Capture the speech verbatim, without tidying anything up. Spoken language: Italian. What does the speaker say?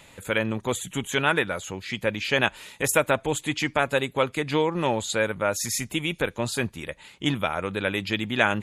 referendum costituzionale, la sua uscita di scena è stata posticipata di qualche giorno, osserva C C T V, per consentire il varo della legge di bilancio.